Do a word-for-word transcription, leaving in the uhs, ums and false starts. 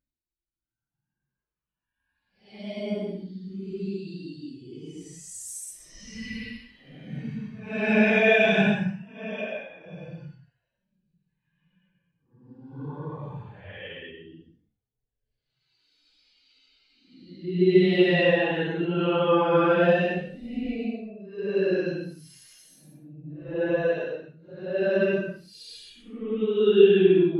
At least. Yeah, Lord, I think that's, that, that's true.